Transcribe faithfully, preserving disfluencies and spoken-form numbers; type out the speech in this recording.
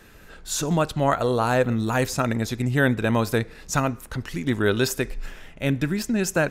So much more alive and live sounding. As you can hear in the demos, they sound completely realistic. And the reason is that